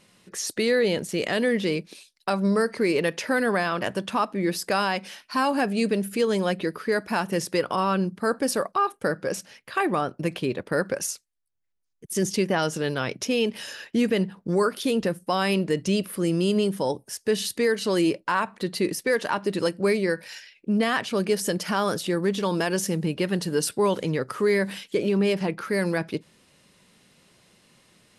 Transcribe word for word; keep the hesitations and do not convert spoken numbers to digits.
experience the energy of Mercury in a turnaround at the top of your sky. How have you been feeling like your career path has been on purpose or off purpose? Chiron, the key to purpose. Since two thousand nineteen, you've been working to find the deeply meaningful, spiritually aptitude, spiritual aptitude, like where your natural gifts and talents, your original medicine be given to this world in your career, yet you may have had career and reputation